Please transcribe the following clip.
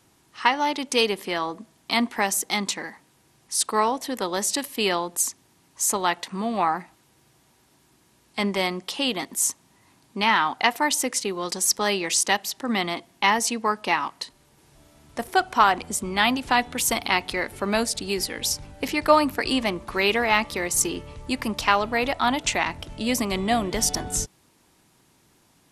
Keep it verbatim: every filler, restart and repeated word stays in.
Highlight a data field and press Enter. Scroll through the list of fields, select More, and then Cadence. Now F R sixty will display your steps per minute as you work out. The FootPod is ninety-five percent accurate for most users. If you're going for even greater accuracy, you can calibrate it on a track using a known distance.